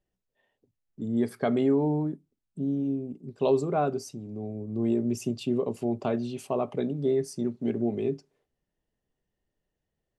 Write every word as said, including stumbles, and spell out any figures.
E ia ficar meio em- enclausurado, assim, não, não ia me sentir à vontade de falar pra ninguém, assim, no primeiro momento.